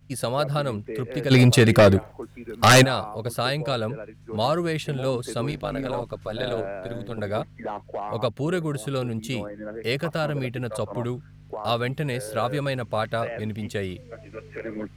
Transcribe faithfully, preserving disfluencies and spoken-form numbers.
ఈ సమాధానం తృప్తి కలిగించేది కాదు. ఆయన ఒక సాయంకాలం మారువేషంలో సమీపాన గల ఒక పల్లెలో తిరుగుతుండగా ఒక పూర గుడిసెలో నుంచి ఏకతార మీటిన చప్పుడు, ఆ వెంటనే శ్రావ్యమైన పాట వినిపించాయి.